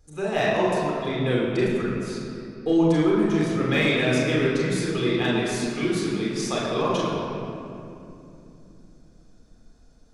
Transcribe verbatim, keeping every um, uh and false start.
Is there ultimately no difference? Or do images remain as irreducibly and exclusively psychological?